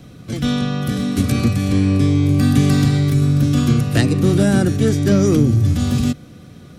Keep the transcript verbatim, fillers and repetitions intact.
Frankie pulled out a pistol.